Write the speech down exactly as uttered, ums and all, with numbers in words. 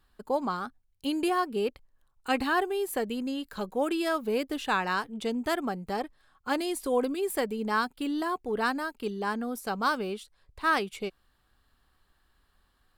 કોમાં India gate, અઢારમી સદીની ખગોળીય વેધશાળા જંતર મંતર અને સોળમી સદીના કિલ્લા પુરાના કિલ્લાનો સમાવેશ થાય છે.